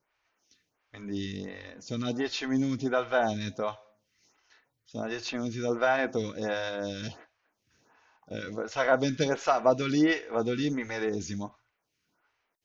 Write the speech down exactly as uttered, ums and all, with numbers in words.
Quindi sono a dieci minuti dal Veneto. Sono a dieci minuti dal Veneto e eh, sarebbe interessante. Vado lì, vado lì e mi medesimo.